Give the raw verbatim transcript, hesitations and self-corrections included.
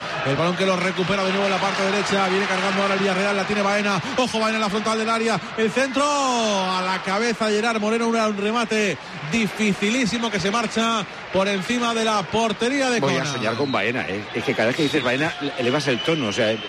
El balón que lo recupera de nuevo en la parte derecha. Viene cargando ahora el Villarreal. La tiene Baena. Ojo, Baena en la frontal del área. El centro a la cabeza de Gerard Moreno. Un remate dificilísimo que se marcha por encima de la portería de Voy Cona. Voy a soñar con Baena, ¿eh? Es que cada vez que dices Baena elevas el tono. O sea,